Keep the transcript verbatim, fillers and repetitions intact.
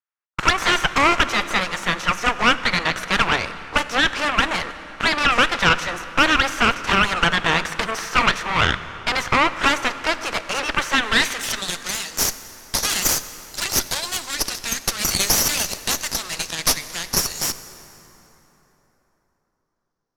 Princess, all the jet-setting essentials you'll want for your next getaway, like European linen, premium luggage options, buttery soft Italian leather bags, and so much more. And it's all priced at fifty to eighty percent less than similar brands. Plus, Prince only works with factories and safe, ethical manufacturing practices.